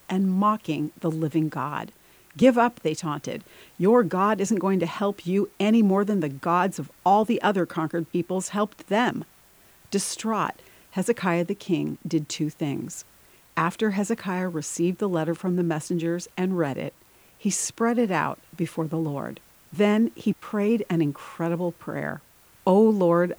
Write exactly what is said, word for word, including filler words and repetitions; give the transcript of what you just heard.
and mocking the living God. Give up, they taunted. Your God isn't going to help you any more than the gods of all the other conquered peoples helped them. Distraught, Hezekiah the king did two things. After Hezekiah received the letter from the messengers and read it, he spread it out before the Lord. Then he prayed an incredible prayer. O Lord,